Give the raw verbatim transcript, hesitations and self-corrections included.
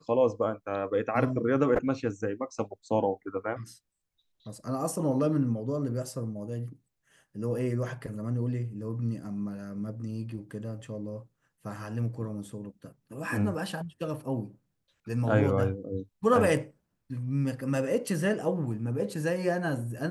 خلاص بقى انت بقيت عارف اه. الرياضه بقت ماشيه ازاي، مكسب وخساره وكده، فاهم؟ بس بس انا اصلا والله من الموضوع اللي بيحصل، المواضيع دي اللي هو ايه، الواحد كان زمان يقول ايه، اللي هو ابني اما اما ابني يجي وكده ان شاء الله فهعلمه كوره من صغره بتاع، الواحد ما امم. بقاش عنده شغف قوي للموضوع ايوه، ده. ايوه، ايوه، الكوره ايوه. بقت ما ما بقتش زي الاول، ما بقتش زي انا